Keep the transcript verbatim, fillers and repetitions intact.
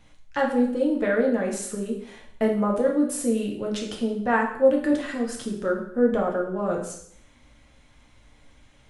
everything very nicely, and mother would see when she came back what a good housekeeper her daughter was.